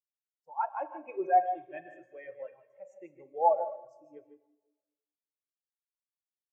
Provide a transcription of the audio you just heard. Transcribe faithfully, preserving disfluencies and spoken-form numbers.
So I, I think it was actually Bendis' way of like testing the water to see if